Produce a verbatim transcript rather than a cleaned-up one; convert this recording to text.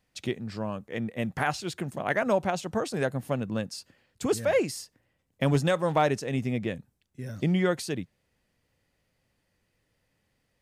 getting drunk. And and pastors confront. Like I know a pastor personally that confronted Lentz to his yeah. face and was never invited to anything again. Yeah. In New York City.